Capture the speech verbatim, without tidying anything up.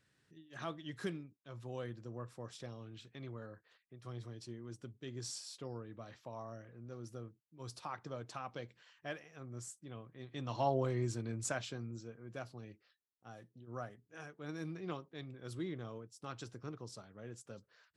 how you couldn't avoid the workforce challenge anywhere in twenty twenty-two. It was the biggest story by far, and that was the most talked about topic at and this, you know, in, in the hallways and in sessions. It would definitely, uh, you're right. Uh, and then, you know, and as we know, it's not just the clinical side, right? It's the